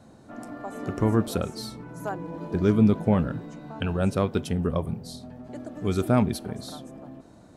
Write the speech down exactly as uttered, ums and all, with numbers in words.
The proverb says, "They live in the corner and rent out the chamber ovens." It was a family space.